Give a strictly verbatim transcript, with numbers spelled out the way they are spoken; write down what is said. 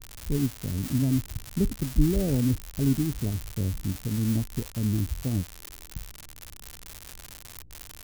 Tuesday, and then look at the blur on this L E D flash version, so we knock it on my side.